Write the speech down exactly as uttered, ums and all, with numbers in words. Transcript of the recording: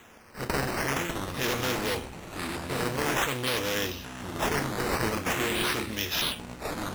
Era una sembla d'ell, sempre fronter i submís.